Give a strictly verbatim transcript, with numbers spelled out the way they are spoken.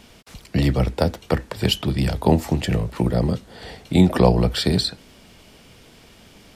Llibertat per poder estudiar com funciona el programa inclou l'accés